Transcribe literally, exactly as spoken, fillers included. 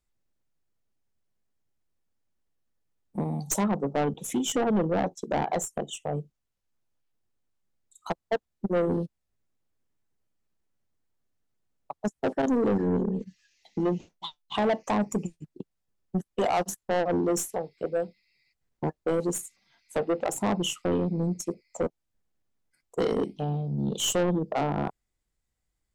إمم، صعب برضه، في شغل دلوقتي بقى أسهل شوية. خاصةً لل خاصةً لل للحالة بتاعتِك دي، في أطفال لسه وكده مدارس، فبيبقى صعب شوية إن أنتِ ت ت يعني الشغل يبقى